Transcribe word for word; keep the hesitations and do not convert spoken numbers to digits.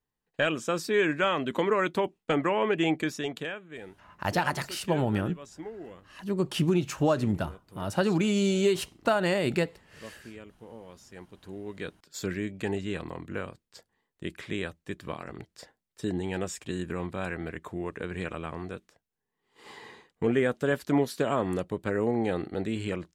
Hälsa syrran, du kommer att ha det toppenbra med din kusin Kevin. 아작아작 씹어 먹으면 아주 그 기분이 좋아집니다. 아, 사실 우리의 식단에 이게 var fel på A C:n på tåget så ryggen är genomblöt. Det är kletigt varmt. Tidningarna skriver om värmerekord över hela landet. Hon letar efter moster Anna på perrongen, men det är helt